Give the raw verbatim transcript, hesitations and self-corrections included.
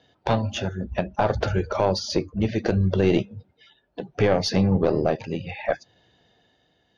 Puncture and artery cause significant bleeding. The piercing will likely have